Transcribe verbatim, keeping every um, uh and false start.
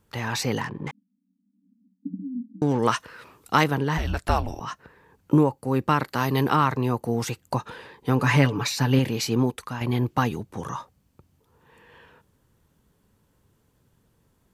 toteaa selänne. Kuulla, aivan lähellä taloa, nuokkui partainen aarniokuusikko, jonka helmassa lirisi mutkainen pajupuro.